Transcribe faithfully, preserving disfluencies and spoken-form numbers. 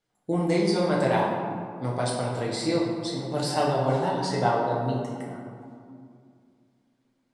Un d'ells el matarà, no pas per traïció, sinó per salvaguardar la seva aura mítica.